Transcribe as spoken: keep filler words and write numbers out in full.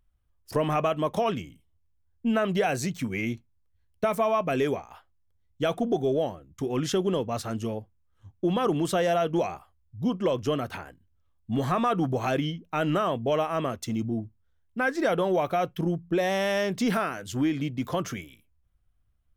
From Herbert Macaulay, Nnamdi Azikiwe, Tafawa Balewa, Yakubu Gowon to Olusegun Obasanjo, Umaru Musa Yar'Adua, Goodluck Jonathan, Muhammadu Buhari, and now Bola Ahmed Tinubu, Nigeria don waka through plenty hands wey lead the country.